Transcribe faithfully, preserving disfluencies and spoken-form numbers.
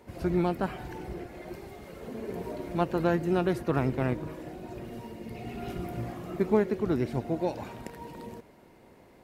次またまた大事なレストラン行かないと。聞こえてくるでしょここ。